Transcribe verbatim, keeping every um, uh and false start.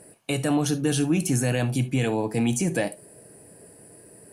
Это может даже выйти за рамки Первого комитета.